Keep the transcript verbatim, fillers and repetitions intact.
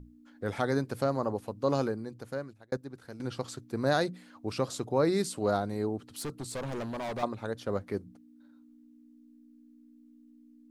الحاجة دي انت فاهم انا بفضلها، لان انت فاهم الحاجات دي بتخليني شخص اجتماعي وشخص كويس، ويعني وبتبسطني الصراحة لما انا اقعد اعمل حاجات شبه كده.